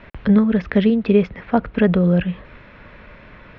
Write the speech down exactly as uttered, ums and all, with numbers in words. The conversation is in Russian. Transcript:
ну расскажи интересный факт про доллары